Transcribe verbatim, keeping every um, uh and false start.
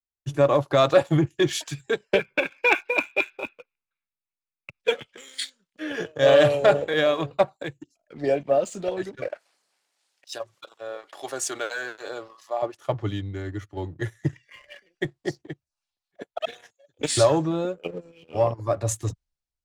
Mich grad auf Guard erwischt. Ja, ja, ja, Äh, war ich. wie alt warst du da Ich habe ungefähr? ich habe, äh, professionell, äh, war habe ich Trampolin, äh, gesprungen. Ich glaube, boah, war das das